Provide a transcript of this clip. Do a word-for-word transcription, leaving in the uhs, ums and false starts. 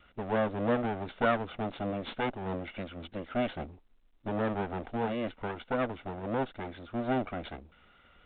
But while the number of establishments in these staple industries was decreasing, the number of employees per establishment in most cases was increasing.